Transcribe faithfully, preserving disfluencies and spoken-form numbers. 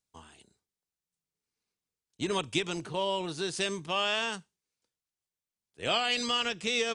mine. You know what Gibbon calls this empire? The Iron Monarchy of